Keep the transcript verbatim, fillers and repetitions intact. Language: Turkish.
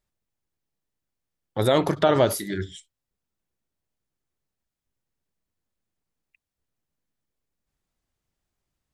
O zaman Kurtlar Vadisi diyoruz.